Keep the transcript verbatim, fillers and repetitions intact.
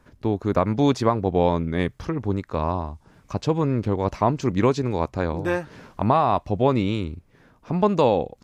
또 그 남부지방법원의 풀을 보니까 가처분 결과가 다음 주로 미뤄지는 것 같아요. 네. 아마 법원이 한 번 더